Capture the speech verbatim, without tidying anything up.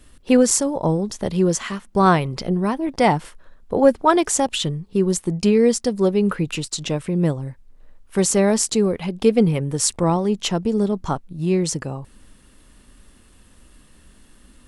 He was so old that he was half blind and rather deaf, but with one exception, he was the dearest of living creatures to Geoffrey Miller, for Sarah Stewart had given him the sprawly, chubby little pup years ago.